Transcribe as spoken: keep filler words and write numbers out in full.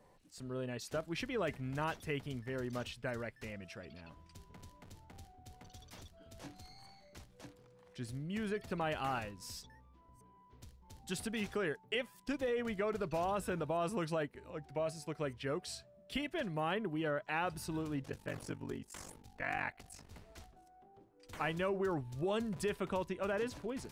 Some really nice stuff. We should be, like, not taking very much direct damage right now. Which is music to my eyes. Just to be clear, if today we go to the boss and the boss looks like, like the bosses look like jokes, keep in mind we are absolutely defensively stacked. I know we're one difficulty. Oh, that is poison.